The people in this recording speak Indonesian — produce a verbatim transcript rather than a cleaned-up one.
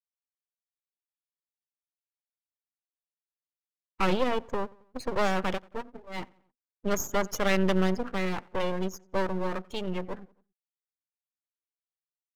Oh iya itu, terus gue kadang-kadang kayak nge-search random aja kayak playlist for working gitu.